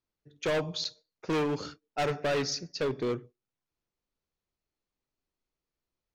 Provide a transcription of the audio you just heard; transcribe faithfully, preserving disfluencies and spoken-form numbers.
Jobs, clywch, arfbais, tewdwr.